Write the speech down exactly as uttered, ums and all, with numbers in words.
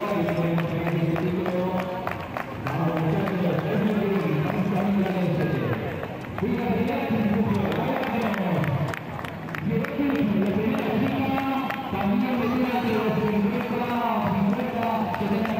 También